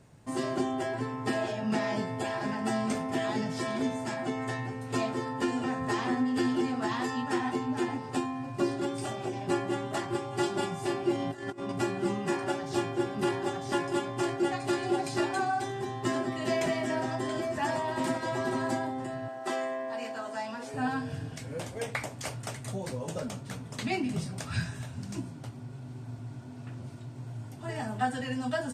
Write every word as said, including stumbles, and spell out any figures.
コードは歌になってる。便利でしょこれあのガズレレのガズ